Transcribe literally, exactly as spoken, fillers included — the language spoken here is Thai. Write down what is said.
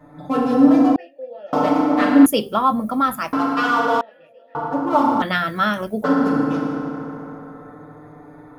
คนยังไม่ต้องไปกลัวหรอกนับเป็นสิบรอบมึงก็มาสายเก้ารอบกูลองมานานมากแล้วกูก็